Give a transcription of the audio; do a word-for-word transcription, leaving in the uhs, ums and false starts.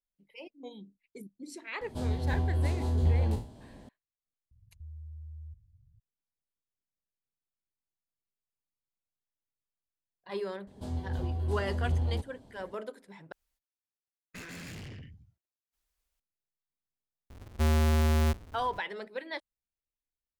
فاكراهم. مش عارفه مش عارفه ازاي مش فاكراهم. ايوه انا كنت بحبها قوي، وكارتون نتورك برضو كنت بحبها. اه بعد ما كبرنا